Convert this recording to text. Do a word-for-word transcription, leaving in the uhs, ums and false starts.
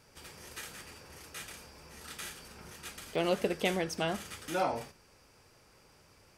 Do you want to look at the camera and smile? No.